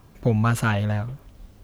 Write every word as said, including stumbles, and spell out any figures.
ผมมาสายแล้ว